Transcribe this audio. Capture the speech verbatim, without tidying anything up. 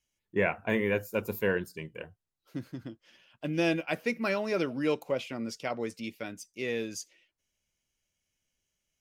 Yeah, I think that's that's a fair instinct there. And then I think my only other real question on this Cowboys defense is,